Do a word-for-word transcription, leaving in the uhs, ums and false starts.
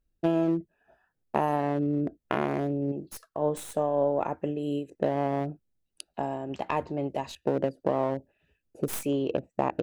Um, and also I believe the um, the admin dashboard as well to see if that